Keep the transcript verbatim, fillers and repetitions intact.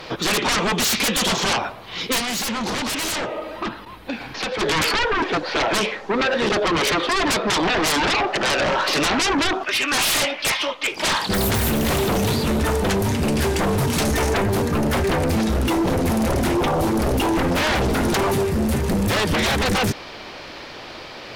Vous allez prendre vos bicyclettes d'autrefois et amusez vos gros vélos. Ça fait deux fois que vous faites ça. Oui. Vous m'avez déjà pas ma chanson, maintenant, non, non, non. Eh ben alors, c'est normal, non? J'ai ma chaîne qui a sauté. Eh, regardez ça.